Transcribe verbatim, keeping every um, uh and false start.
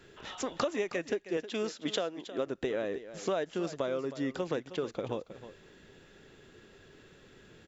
So, cause you can you choose which one you want to take, right? So I choose biology, cause my teacher was quite hot.